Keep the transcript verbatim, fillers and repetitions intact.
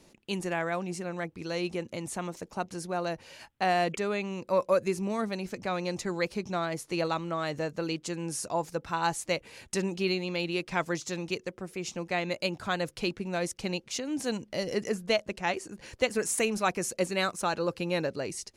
N Z R L, New Zealand Rugby League, and, and some of the clubs as well are uh, doing, or, or there's more of an effort going in to recognise the alumni, the, the legends of the past that didn't get any media coverage, didn't get the professional game, and kind of keeping those connections. And is that the case? That's what it seems like as, as an outsider looking in, at least.